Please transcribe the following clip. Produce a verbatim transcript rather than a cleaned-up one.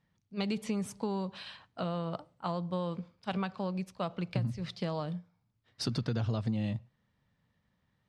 medicínsku alebo farmakologickú aplikáciu v tele. Sú to teda hlavne